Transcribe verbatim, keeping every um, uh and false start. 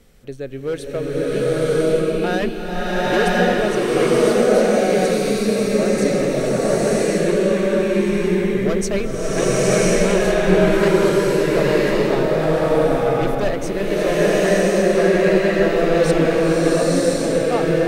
It is the reverse probability, and this thing was applied to one side and if the accident is on the